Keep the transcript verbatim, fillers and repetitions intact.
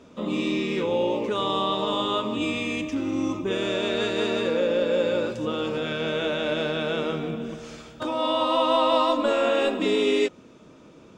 O come ye to Bethlehem, come and be